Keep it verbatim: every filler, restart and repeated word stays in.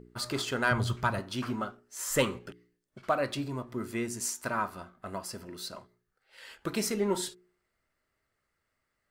nós questionarmos o paradigma sempre. O paradigma, por vezes, trava a nossa evolução. Porque se ele nos